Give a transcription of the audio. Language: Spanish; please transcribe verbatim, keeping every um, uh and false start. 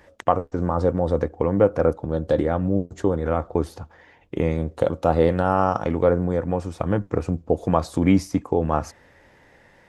partes más hermosas de Colombia, te recomendaría mucho venir a la costa. En Cartagena hay lugares muy hermosos también, pero es un poco más turístico, más